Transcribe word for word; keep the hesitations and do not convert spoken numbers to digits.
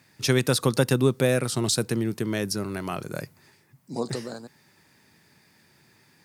Ci avete ascoltati a due per, sono sette minuti e mezzo, non è male, dai. Molto bene.